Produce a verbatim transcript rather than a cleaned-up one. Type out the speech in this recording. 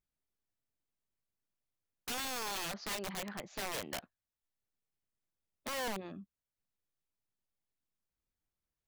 哦，所以你还是很信任的。嗯。